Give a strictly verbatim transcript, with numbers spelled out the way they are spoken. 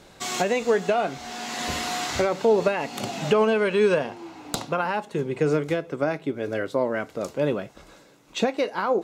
I think we're done. I gotta pull the vac. Don't ever do that. But I have to because I've got the vacuum in there. It's all wrapped up. Anyway, check it out.